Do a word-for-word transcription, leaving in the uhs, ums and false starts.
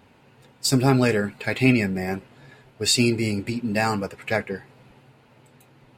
Sometime later, Titanium Man was seen being beaten down by the Protector.